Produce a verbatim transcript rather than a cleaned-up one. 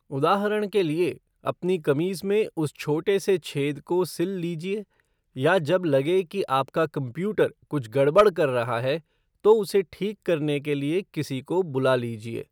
उदाहरण के लिए, अपनी कमीज में उस छोटे से छेद को सिल लीजिए या जब लगे कि आपका कंप्यूटर कुछ गड़बड़ कर रहा है, तो उसे ठीक करने के लिए किसी को बुला लीजिए।